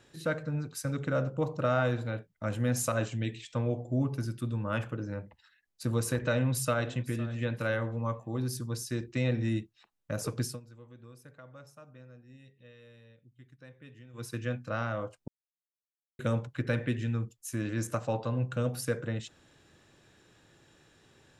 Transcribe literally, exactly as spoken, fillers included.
já que está sendo criado por trás, né? As mensagens meio que estão ocultas e tudo mais, por exemplo. Se você está em um site impedido de entrar em alguma coisa, se você tem ali essa opção do desenvolvedor, você acaba sabendo ali é, o que está impedindo você de entrar, ó, tipo, o campo que está impedindo, se às vezes está faltando um campo, você preenche